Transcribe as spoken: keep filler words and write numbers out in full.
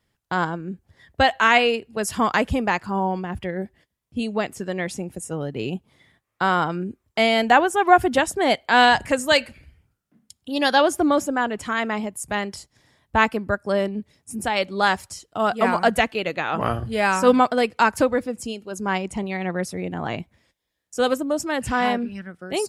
Um, but I was home. I came back home after he went to the nursing facility. Um, and that was a rough adjustment. Uh, cause like, you know, that was the most amount of time I had spent back in Brooklyn since I had left uh, yeah. a, a decade ago. Wow. Yeah. So my, like October fifteenth was my ten year anniversary in L A. So that was the most amount of time. Happy anniversary. Thank